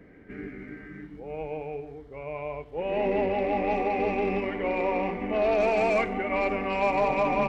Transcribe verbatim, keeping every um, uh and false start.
Volga, Volga, Magna